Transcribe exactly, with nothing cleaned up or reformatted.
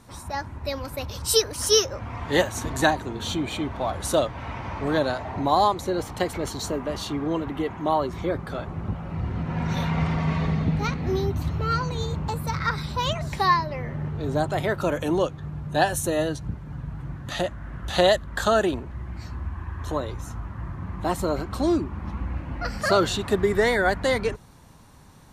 So then we'll say shoo shoo. Yes, exactly, the shoo shoo part. So we're gonna. Mom sent us a text message said that she wanted to get Molly's hair cut. That means Molly is a hair cutter. Is that the hair cutter? And look, that says pet pet cutting place. That's a clue. Uh-huh. So she could be there, right there, getting.